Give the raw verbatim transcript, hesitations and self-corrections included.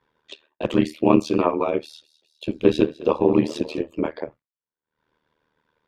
at least once in our lives, to visit the holy city of Mecca.